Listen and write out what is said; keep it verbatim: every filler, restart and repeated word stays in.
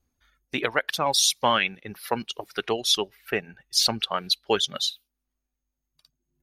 The erectile spine in front of the dorsal fin is sometimes poisonous.